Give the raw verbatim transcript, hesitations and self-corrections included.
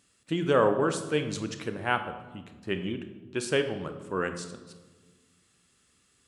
See, there are worse things which can happen, he continued. Disablement, for instance.